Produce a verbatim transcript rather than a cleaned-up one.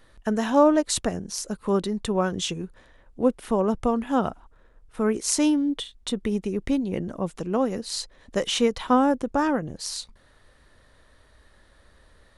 and the whole expense, according to Anjou, would fall upon her, for it seemed to be the opinion of the lawyers that she had hired the Baroness.